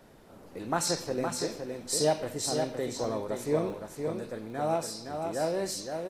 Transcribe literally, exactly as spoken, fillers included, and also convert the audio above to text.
el más excelente, sea precisamente en colaboración con determinadas entidades